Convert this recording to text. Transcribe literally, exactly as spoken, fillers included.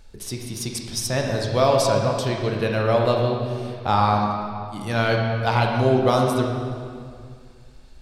It's sixty-six percent as well, so not too good at N R L level. Um, you know, I had more runs than